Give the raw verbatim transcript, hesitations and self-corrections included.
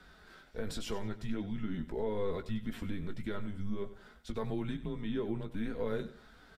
af en sæson, at de har udløb, og, og de ikke vil forlænge, og de gerne vil videre. Så der må jo ligge noget mere under det, og alt